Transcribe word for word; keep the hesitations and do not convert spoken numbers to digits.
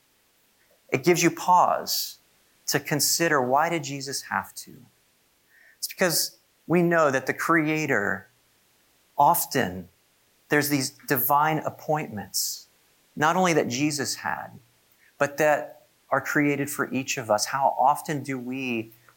It gives you pause to consider, why did Jesus have to? It's because we know that the Creator, often there's these divine appointments, not only that Jesus had, but that are created for each of us. How often do we